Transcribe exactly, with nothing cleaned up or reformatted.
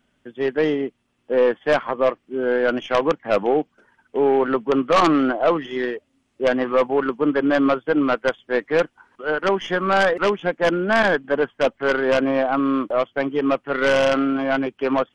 زيدي سي حضرت يعني شاورت هبو ولقندان أوجي يعني بابو لقند ما مازن ما تسفكر روش ما روش كان درست فر يعني أم أستنجي ما فر يعني كماس